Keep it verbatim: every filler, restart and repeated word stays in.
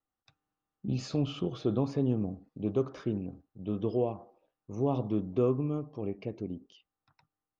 Ils sont source d'enseignement, de doctrine, de droit, voire de dogme pour les catholiques.